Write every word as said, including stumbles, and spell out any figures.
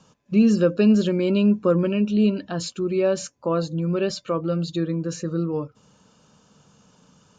These weapons remaining permanently in Asturias caused numerous problems during the Civil War.